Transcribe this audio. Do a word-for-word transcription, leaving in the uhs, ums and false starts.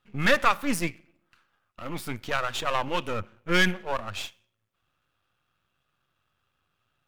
metafizic, dar nu sunt chiar așa la modă în oraș.